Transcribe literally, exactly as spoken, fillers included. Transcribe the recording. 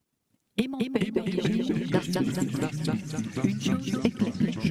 Et mon père, une chose est claire.